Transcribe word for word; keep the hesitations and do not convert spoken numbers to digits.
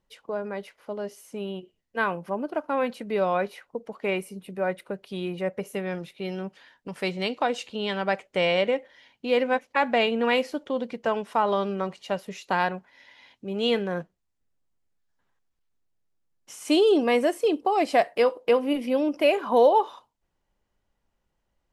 Aí o médico falou assim: não, vamos trocar um antibiótico, porque esse antibiótico aqui já percebemos que não, não fez nem cosquinha na bactéria e ele vai ficar bem. Não é isso tudo que estão falando, não, que te assustaram. Menina, sim, mas assim, poxa, eu, eu vivi um terror.